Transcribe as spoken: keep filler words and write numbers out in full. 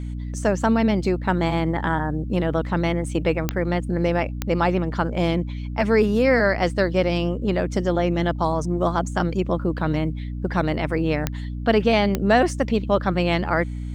So some women do come in, um, you know, they'll come in and see big improvements, and then they might they might even come in every year as they're getting, you know, to delay menopause. And we'll have some people who come in who come in every year. But again, most of the people coming in are